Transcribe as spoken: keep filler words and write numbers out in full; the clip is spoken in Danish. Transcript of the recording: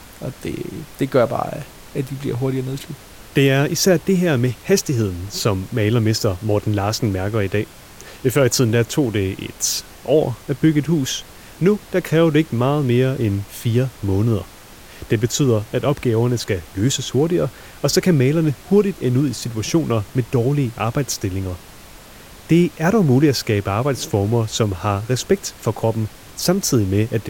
Og det, det gør bare, at de bliver hurtigere nedslidt. Det er især det her med hastigheden, som malermester Morten Larsen mærker i dag. Før i tiden der tog det et år at bygge et hus. Nu der kræver det ikke meget mere end fire måneder. Det betyder, at opgaverne skal løses hurtigere, og så kan malerne hurtigt ende ud i situationer med dårlige arbejdsstillinger. Det er dog muligt at skabe arbejdsformer, som har respekt for kroppen, samtidig med, at